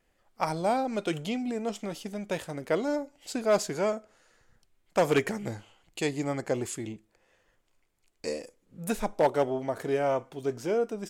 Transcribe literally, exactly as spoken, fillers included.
Αλλά με τον Gimli, ενώ στην αρχή δεν τα είχαν καλά, σιγά σιγά τα βρήκανε και γίνανε καλοί φίλοι. Ε, δεν θα πω κάπου μακριά που δεν ξέρετε,